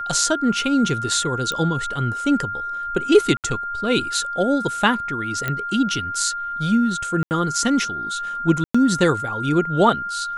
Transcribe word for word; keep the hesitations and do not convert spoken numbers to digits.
A sudden change of this sort is almost unthinkable, but if it took place, all the factories and agents used for non-essentials would lose their value at once.